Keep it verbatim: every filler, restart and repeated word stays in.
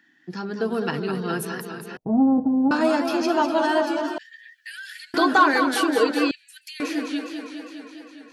他们都会买六合彩。哎呀，天蝎老婆来了，都大人去围着一部电视剧。